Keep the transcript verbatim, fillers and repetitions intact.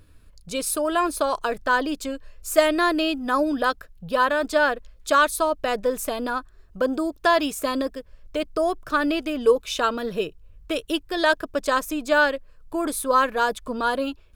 जे सोलां सौ अठताली च सैना ने नौ लक्ख ञारां ज्हार चार सौ पैदल सैना, बंदूकधारी सैनक ते तोपखाने दे लोक शामल हे ते इक लक्ख पचासी ज्हार घुड़सोआर राजकुमारें